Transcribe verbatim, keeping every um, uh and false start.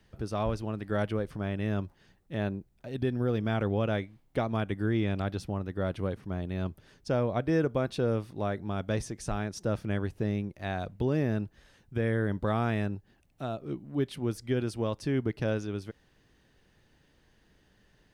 Because I always wanted to graduate from A and M, and it didn't really matter what I got my degree in. I just wanted to graduate from A and M. So I did a bunch of like my basic science stuff and everything at Blinn there in Bryan, uh, which was good as well too, because it was